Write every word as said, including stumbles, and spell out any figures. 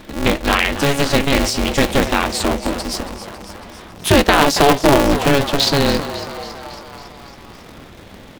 练来在这些练习，你觉得最大的收获是什么？最大的收获，我觉得就是